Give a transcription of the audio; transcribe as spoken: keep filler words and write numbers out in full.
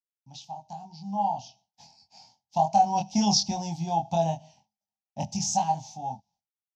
Mas faltámos nós. Faltaram aqueles que ele enviou para atiçar o fogo.